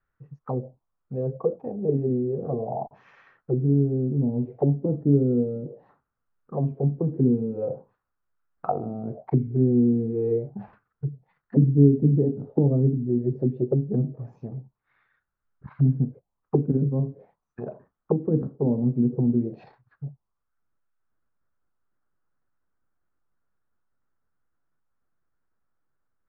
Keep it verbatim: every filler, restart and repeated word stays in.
Quand- Mais à côté, mais alors, je, non, je pense pas que, non, je pense pas que, euh, que je vais, que je vais, que je vais être fort avec du, du sushi, ça c'est impossible. Faut que je sois, faut pas être fort avec le sandwich.